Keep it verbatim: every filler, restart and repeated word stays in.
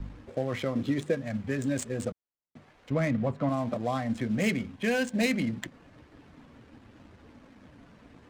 Polar Show in Houston, and business is a... Dwayne, what's going on with the Lions who maybe, just maybe...